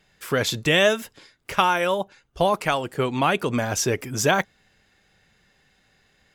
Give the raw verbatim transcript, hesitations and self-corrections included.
Fresh Dev, Kyle, Paul Calico, Michael Masick, Zach